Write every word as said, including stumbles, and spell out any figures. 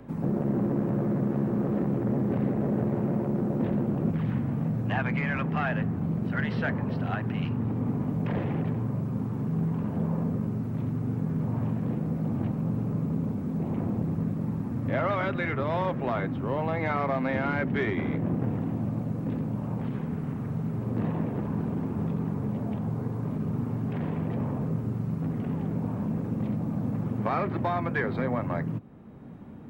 Navigator to pilot, thirty seconds to I P. Arrowhead leader to all flights, rolling out on the I P. Pilot to bombardier, say when, Mike.